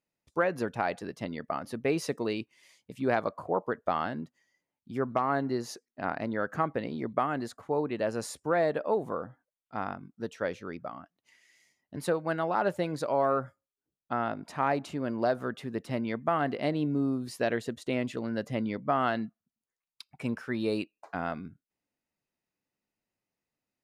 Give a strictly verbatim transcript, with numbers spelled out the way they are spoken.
spreads are tied to the ten-year bond. So basically, if you have a corporate bond, your bond is, uh, and you're a company, your bond is quoted as a spread over um, the treasury bond. And so when a lot of things are um, tied to and levered to the ten-year bond, any moves that are substantial in the ten-year bond can create um,